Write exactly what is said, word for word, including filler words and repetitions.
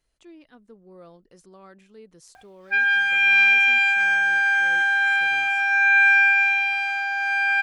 The history of the world is largely the story of the rise and fall of great cities.